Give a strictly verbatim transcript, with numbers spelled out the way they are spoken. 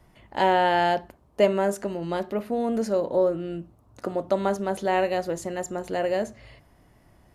a temas como más profundos o, o como tomas más largas o escenas más largas,